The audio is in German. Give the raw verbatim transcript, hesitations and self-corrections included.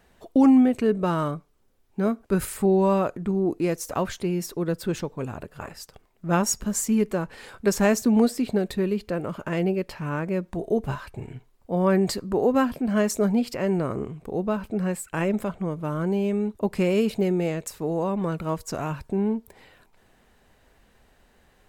unmittelbar, ne, bevor du jetzt aufstehst oder zur Schokolade greifst. Was passiert da? Das heißt, du musst dich natürlich dann auch einige Tage beobachten. Und beobachten heißt noch nicht ändern. Beobachten heißt einfach nur wahrnehmen, okay, ich nehme mir jetzt vor, mal drauf zu achten,